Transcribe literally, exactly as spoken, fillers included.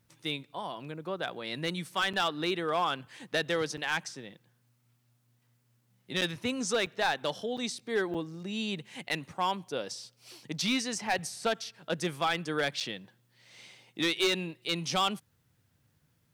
think, oh, I'm going to go that way. And then you find out later on that there was an accident. You know, the things like that, the Holy Spirit will lead and prompt us. Jesus had such a divine direction. In, in John